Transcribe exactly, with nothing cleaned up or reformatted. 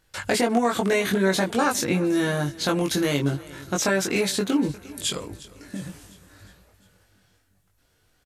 Als jij morgen op negen uur zijn plaats in uh, zou moeten nemen, wat zou je als eerste doen? Zo.